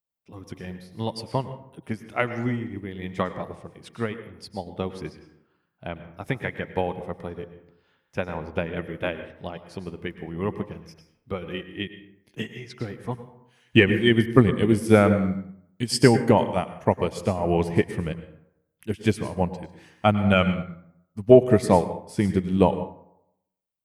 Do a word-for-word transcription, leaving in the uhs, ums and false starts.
Loads of games and lots of fun because I really, really enjoy Battlefront. It's great in small doses. Um, I think I'd get bored if I played it ten hours a day every day, like some of the people we were up against. But it it, it is great fun. Yeah, it was, it was brilliant. It was um, it still got that proper Star Wars hit from it. It was just what I wanted. And um, the Walker Assault seemed a lot